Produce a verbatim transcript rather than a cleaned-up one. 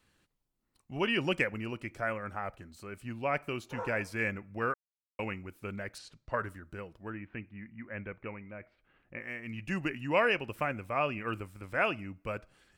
What do you look at when you look at Kyler and Hopkins? If you lock those two guys in, where are you going with the next part of your build? Where do you think you, you end up going next? And, and you do, but you are able to find the value or the the value, but